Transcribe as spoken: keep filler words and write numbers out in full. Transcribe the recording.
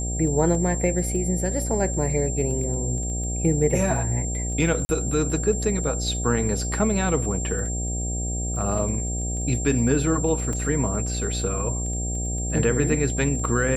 be one of my favorite seasons. I just don't like my hair getting um, humidified. Yeah. You know, the, the, the good thing about spring is coming out of winter, um, you've been miserable for three months or so, and mm-hmm. everything has been gray